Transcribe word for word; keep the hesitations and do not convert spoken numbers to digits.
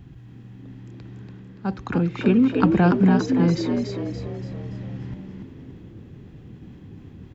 открой фильм обратная связь